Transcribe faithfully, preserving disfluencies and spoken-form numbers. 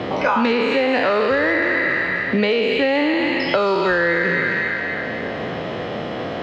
Mason over. Mason over.